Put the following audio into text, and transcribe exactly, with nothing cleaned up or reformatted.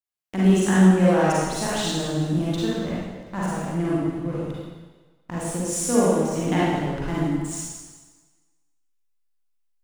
And these unrealized perceptions are being interpreted, as I have known it would, as the soul's inevitable penance.